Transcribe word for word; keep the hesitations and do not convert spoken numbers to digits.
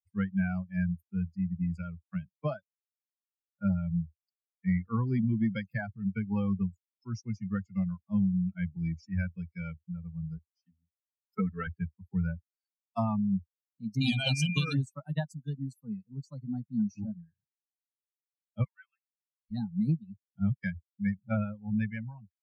right now, and the D V D's out of print. But um, a early movie by Catherine Bigelow, the first one she directed on her own, I believe. She had like a, another one that she co-directed before that. Um, hey, Dan, I, remember, for, I got some good news for you. It looks like it might be on Shudder. Oh, really? Yeah, maybe. Okay. Maybe, uh, well, maybe I'm wrong.